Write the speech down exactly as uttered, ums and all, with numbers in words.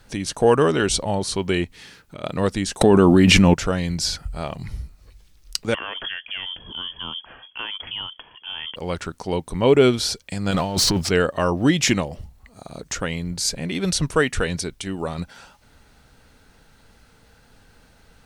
Northeast Corridor. There's also the uh, Northeast Corridor regional trains um, that electric locomotives, and then also there are regional uh, trains and even some freight trains that do run.